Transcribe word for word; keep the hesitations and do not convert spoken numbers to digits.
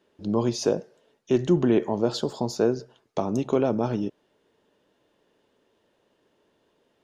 Moricet est doublé en version française par Nicolas Marié.